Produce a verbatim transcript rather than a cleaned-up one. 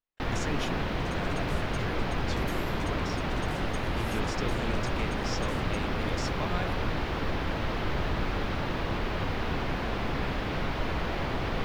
Essentially, two ways. If you're still willing to get yourself a P S five,